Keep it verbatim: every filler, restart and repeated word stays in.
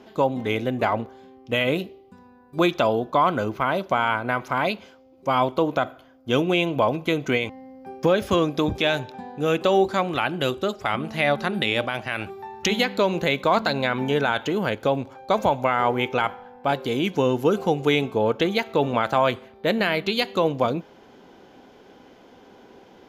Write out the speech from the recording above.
cung Địa Linh Động để quy tụ có nữ phái và nam phái vào tu tập, giữ nguyên bổn chân truyền. Với phương tu chân, người tu không lãnh được tước phẩm theo thánh địa ban hành. Trí Giác Cung thì có tầng ngầm như là Trí Huệ Cung, có vòng vào biệt lập và chỉ vừa với khuôn viên của Trí Giác Cung mà thôi. Đến nay Trí Giác Cung vẫn